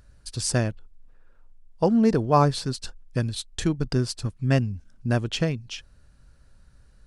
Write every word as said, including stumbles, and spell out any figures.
said, "Only the wisest and stupidest of men never change."